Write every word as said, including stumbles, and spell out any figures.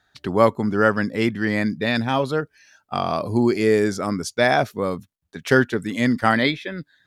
to welcome the Reverend Adrienne Danhauser, uh, who is on the staff of the Church of the Incarnation,